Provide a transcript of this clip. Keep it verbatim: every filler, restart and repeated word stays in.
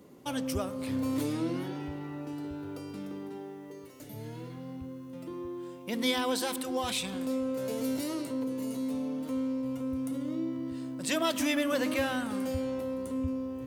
On a drunk in the hours after washing, until my dreaming with a gun